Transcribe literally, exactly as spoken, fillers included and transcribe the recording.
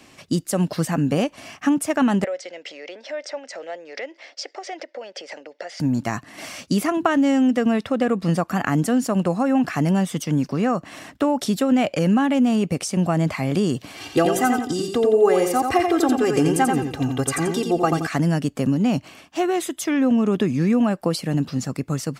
이 점 구삼 배, 항체가 만들어지는 비율인 혈청 전환율은 십 퍼센트포인트 이상 높았습니다. 이상 반응 등을 토대로 분석한 안전성도 허용 가능한 수준이고요. 또 기존의 엠알엔에이 백신과는 달리 영상 이 도에서 팔 도 정도의 냉장 유통, 또 장기 보관이 가능하기 때문에 해외 수출용으로도 유용할 것이라는 분석이 벌써